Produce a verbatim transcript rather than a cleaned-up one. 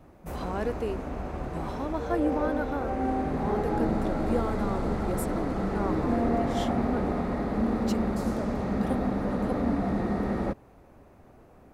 भारते बहवः युवानः मादकद्रव्याणां व्यसनमग्नाः दृश्यमानाः। चिन्तितम्